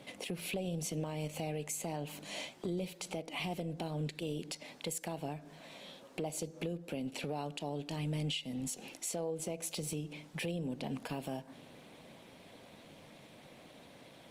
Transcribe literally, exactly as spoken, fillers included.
through flames in my etheric self, lift that heaven-bound gate, discover blessed blueprint throughout all dimensions, soul's ecstasy, dream would uncover.